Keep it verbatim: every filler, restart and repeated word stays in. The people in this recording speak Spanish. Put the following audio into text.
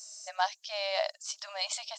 Además que si tú me dices que